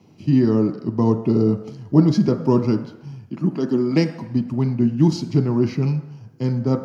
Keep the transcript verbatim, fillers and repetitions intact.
here about, uh, when you see that project, it looked like a link between the youth generation and that